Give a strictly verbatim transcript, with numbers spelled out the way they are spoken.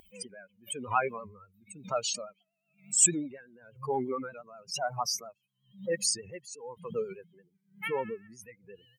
bitkiler, bütün hayvanlar, bütün taşlar, sürüngenler, konglomeralar, serhaslar, hepsi, hepsi ortada öğretmenim. Ne olur biz de gidelim.